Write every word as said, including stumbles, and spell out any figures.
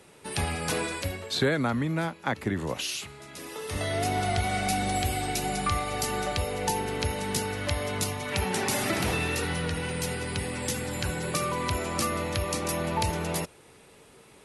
Σε ένα μήνα ακριβώς.